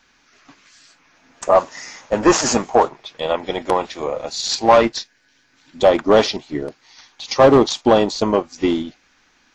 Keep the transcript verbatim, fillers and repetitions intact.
Um, and this is important, and I'm going to go into a, a slight digression here to try to explain some of the